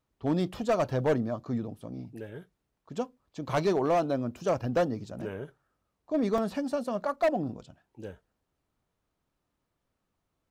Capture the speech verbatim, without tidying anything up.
돈이 투자가 돼버리면 그 유동성이. 네. 그죠? 지금 가격이 올라간다는 건 투자가 된다는 얘기잖아요. 네. 그럼 이거는 생산성을 깎아먹는 거잖아요. 네.